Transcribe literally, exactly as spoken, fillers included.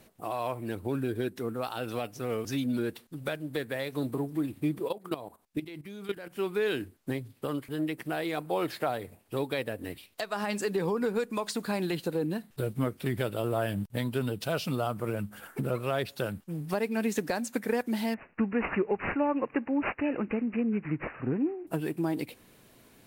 Oh, eine Hundehütte oder alles, was so sehen wird. Bewegung brauche ich auch noch. Wie der Dübel das so will. Nicht? Sonst sind die Kneier am Bollstein. So geht das nicht. Aber Heinz, in der Hundehütte magst du kein Licht drin, ne? Das mag ich halt allein. Hängt eine Taschenlampe drin. Das reicht dann. Was ich noch nicht so ganz begriffen habe, du bist hier aufgeschlagen auf der Baustelle und dann gehen wir wieder früh? Also ich meine, ich